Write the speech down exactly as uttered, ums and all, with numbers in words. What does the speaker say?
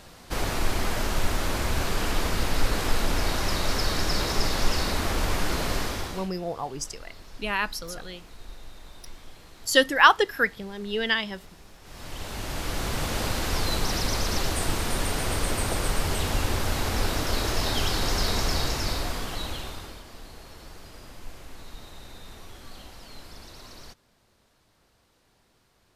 when we won't always do it. Yeah, absolutely. So, so throughout the curriculum, you and I have